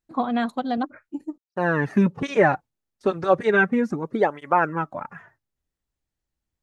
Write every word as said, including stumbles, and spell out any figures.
ของอนาคตแล้วเนาะใช่คือพี่อ่ะส่วนตัวพี่นะพี่รู้สึกว่าพี่อยากมีบ้านมากกว่า